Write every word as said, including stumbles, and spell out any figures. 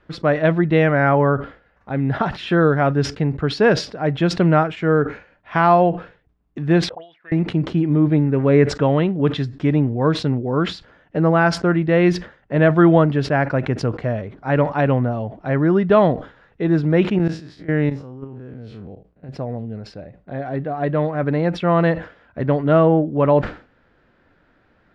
by every damn hour. I'm not sure how this can persist. I just am not sure how this whole train can keep moving the way it's going, which is getting worse and worse in the last thirty days, and everyone just act like it's okay. I don't I don't know. I really don't. It is making this experience a little bit miserable. That's all I'm going to say. I, I, I don't have an answer on it. I don't know what all...